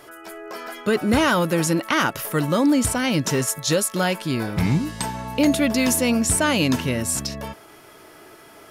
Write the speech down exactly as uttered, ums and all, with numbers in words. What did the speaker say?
But now there's an app for lonely scientists just like you. Hmm? Introducing Scienkist.